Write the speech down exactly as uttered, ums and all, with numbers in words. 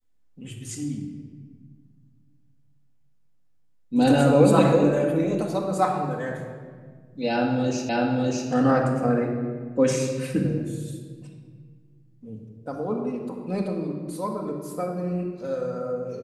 مش بسي. ما انت انا حسبت بقول لك صح من اهو. الاخر، انت حسبت صح من الاخر. يا عم ماشي يا عم ماشي، هنعطف عليه. خش. ماشي. طب قول لي تقنية الاتصال اللي بتستخدم آه